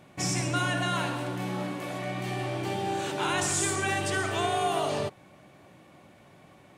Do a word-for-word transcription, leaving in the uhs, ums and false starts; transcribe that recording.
In my life, I surrender all.